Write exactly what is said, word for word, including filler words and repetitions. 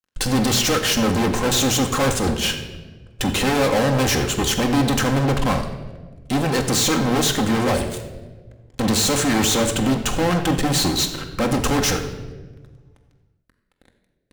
to the destruction of the oppressors of Carthage, to carry out all measures which may be determined upon, even at the certain risk of your life, and to suffer yourself to be torn to pieces by the torture.